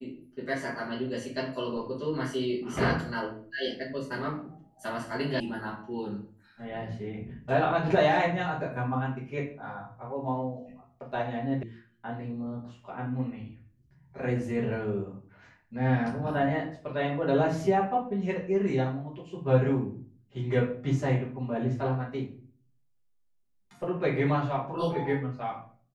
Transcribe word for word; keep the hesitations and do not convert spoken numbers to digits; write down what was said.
Kita sama juga sih kan kalau aku tuh masih bisa kenal saya kan kalau sama sama sekali nggak dimanapun. Iya sih. Ayo lanjut lah ya, ini yang agak gampangan dikit. Nah, aku mau pertanyaannya di anime kesukaanmu nih, Re:Zero. Nah, aku mau tanya, pertanyaanku adalah siapa penyihir iri yang mengutuk Subaru hingga bisa hidup kembali setelah mati? Perlu P G masak, perlu oh. P G masak.